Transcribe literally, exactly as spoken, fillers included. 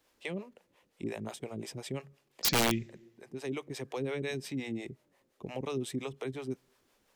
y de nacionalización. Sí. Entonces ahí lo que se puede ver es si cómo reducir los precios de